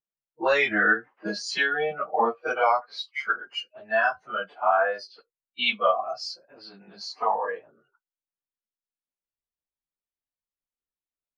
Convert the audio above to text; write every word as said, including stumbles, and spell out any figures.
Later, the Syrian Orthodox Church anathematized Ebos as a Nestorian.